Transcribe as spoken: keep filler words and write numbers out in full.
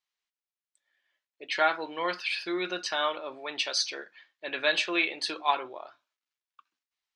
It traveled north through the town of Winchester and eventually into Ottawa.